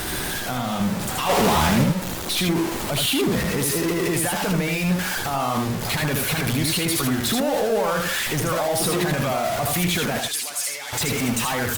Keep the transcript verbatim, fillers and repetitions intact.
um, outline to a human? Is, is, is that the main um, kind of kind of use case for your tool, or is there also kind of a, a feature that just lets A I take the entire